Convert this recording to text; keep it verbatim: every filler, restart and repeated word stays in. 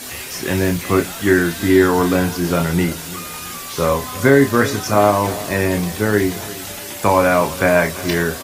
and then put your gear or lenses underneath. So very versatile and very thought out bag here.